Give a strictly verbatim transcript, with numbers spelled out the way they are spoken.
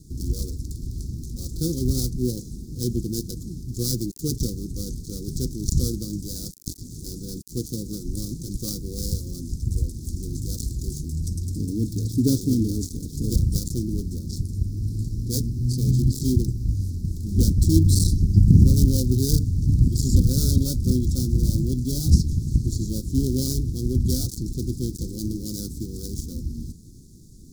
the other. Uh, currently, we're not real able to make a driving switchover, but uh, we typically started on gas and then switch over and run and drive away on the, the gasification. The wood gas, from gasoline to wood gas, right? Yeah, gasoline to wood gas. Okay, so as you can see, the, we've got tubes running over here. This is our air inlet during the time we're on wood gas. This is our fuel line on wood gas, and typically it's a one to one air fuel ratio.